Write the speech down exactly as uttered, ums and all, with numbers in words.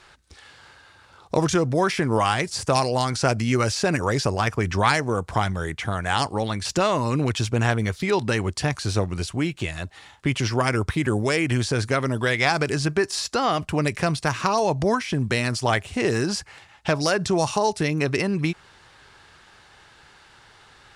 Over to abortion rights, thought alongside the U S Senate race, a likely driver of primary turnout. Rolling Stone, which has been having a field day with Texas over this weekend, features writer Peter Wade, who says Governor Greg Abbott is a bit stumped when it comes to how abortion bans like his have led to a halting of N B